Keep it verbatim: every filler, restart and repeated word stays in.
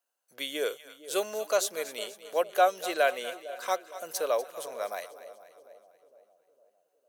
बेयो जम्मु काश्मीरनि बडगाम जिल्लानि खाग ओनसोलाव फसंजानाय।